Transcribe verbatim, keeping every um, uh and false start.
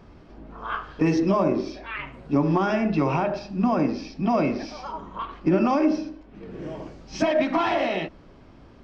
There's noise. Your mind, your heart, noise, noise. You know noise? Say be quiet.